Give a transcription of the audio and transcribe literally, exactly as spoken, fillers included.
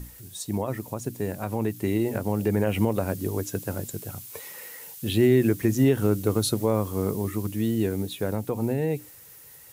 six mois, je crois, c'était avant l'été, avant le déménagement de la radio, et cetera, et cetera. J'ai le plaisir de recevoir aujourd'hui M. Alain Tornet.